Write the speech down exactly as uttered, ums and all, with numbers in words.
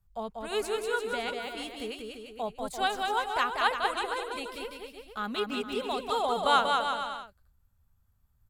অপ্রয়োজনীয় ব্যাগ ফ্রিতে অপচয় হওয়া টাকার পরিমাণ দেখে আমি রীতিমতো অবাক!